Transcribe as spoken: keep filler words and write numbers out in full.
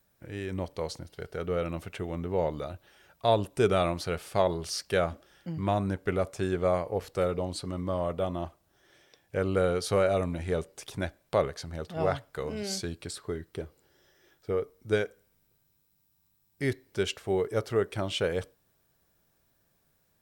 i något avsnitt vet jag, då är det någon förtroendeval där. Alltid där de så är falska, mm. manipulativa, ofta är det de som är mördarna. Eller så är de helt knäppa, liksom, helt ja. wacko, mm. psykiskt sjuka. Så det ytterst få, jag tror kanske ett